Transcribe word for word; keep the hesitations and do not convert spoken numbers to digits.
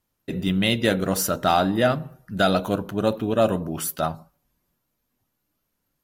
Di media-grossa taglia, dalla corporatura robusta.